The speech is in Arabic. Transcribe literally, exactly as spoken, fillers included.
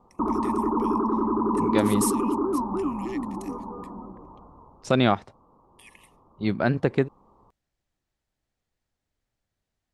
جميل. ثانية واحدة، يبقى انت كده